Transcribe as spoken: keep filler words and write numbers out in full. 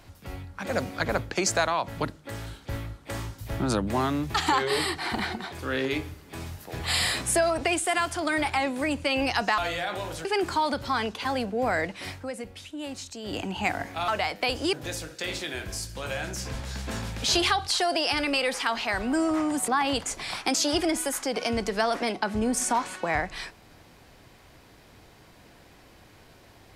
I gotta, I gotta paste that off. What? What is it? One, two, three, four. So they set out to learn everything about. Oh, yeah? What was her... Even called upon Kelly Ward, who has a P H D in hair. Uh, they eat dissertation in split ends. She helped show the animators how hair moves, light, and she even assisted in the development of new software.